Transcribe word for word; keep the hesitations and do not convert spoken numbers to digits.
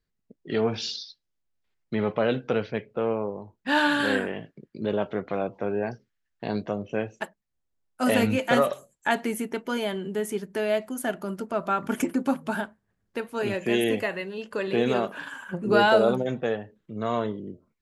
Y ush, mi papá era el prefecto ¡Ah! de, de la preparatoria. Entonces, O sea que a, entró, a ti sí te podían decir, te voy a acusar con tu papá porque tu papá te podía sí, castigar en el sí, colegio. no, Wow. literalmente, no,